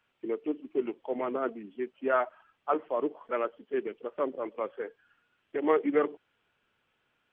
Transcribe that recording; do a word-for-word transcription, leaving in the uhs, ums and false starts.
qui n'est autre que le commandant du G T A Al Farouk dans la cité des trois cent trente-trois C. Tellement une heure